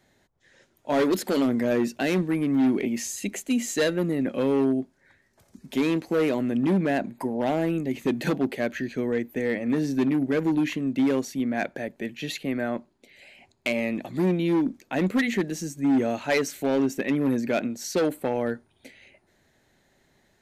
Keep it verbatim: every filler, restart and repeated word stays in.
Alright, what's going on, guys? I am bringing you a sixty-seven and oh gameplay on the new map Grind. I get the double capture kill right there, and this is the new Revolution D L C map pack that just came out. And I'm bringing you, I'm pretty sure this is the uh, highest flawless that anyone has gotten so far.